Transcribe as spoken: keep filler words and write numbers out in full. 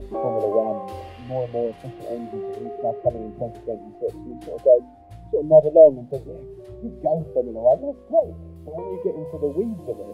Formula One, more and more efficient engines now coming in twenty twenty-six. You sort of go, sort of nod along and think, yeah, you go Formula One, that's great. But when you get into the weeds of it,